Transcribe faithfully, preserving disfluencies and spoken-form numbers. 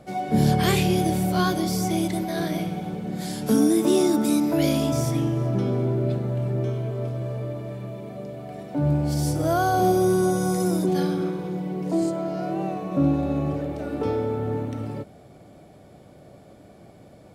I hear the Father say tonight, who have you been raising? Slow down, slow down.